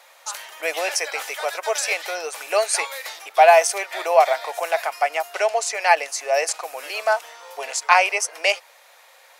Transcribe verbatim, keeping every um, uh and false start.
luego del setenta y cuatro por ciento de dos mil once, y para eso el buró arrancó con la campaña promocional en ciudades como Lima, Buenos Aires, México.